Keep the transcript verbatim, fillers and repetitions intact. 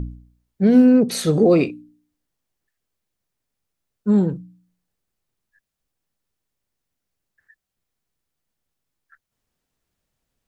うーん、すごい。うん。